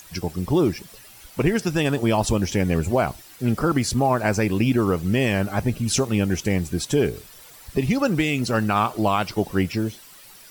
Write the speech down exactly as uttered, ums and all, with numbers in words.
logical conclusion. But here's the thing I think we also understand there as well. I mean, Kirby Smart, as a leader of men, I think he certainly understands this too. That human beings are not logical creatures.